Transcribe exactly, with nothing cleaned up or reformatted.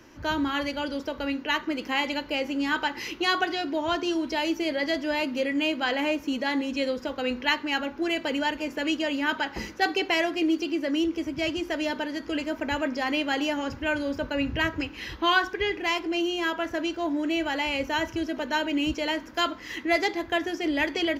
का मार देगा। और दोस्तों कमिंग ट्रैक में दिखाया जाएगा कैसे यहाँ पर यहाँ पर जो है बहुत ही ऊंचाई से रजत जो है गिरने वाला है सीधा नीचे। दोस्तों कमिंग ट्रैक में यहाँ पर पूरे परिवार के सभी के और यहाँ पर सबके पैरों के नीचे की जमीन खिसक जाएगी। सभी यहाँ पर रजत को लेकर फटाफट जाने वाली है हॉस्पिटल। और दोस्तों कमिंग ट्रैक में हॉस्पिटल ट्रैक में ही यहाँ पर सभी को होने वाला है एहसास कि उसे पता भी नहीं चला कब रजत ठक्कर से उसे लड़ते लड़ते